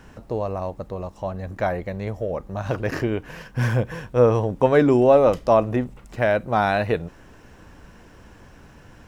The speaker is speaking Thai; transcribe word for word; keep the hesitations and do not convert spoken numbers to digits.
ตัวเรากับตัวละครยังไกลกันนี่โหดมากเลยคือเออผมก็ไม่รู้ว่าแบบตอนที่แคสมาเห็น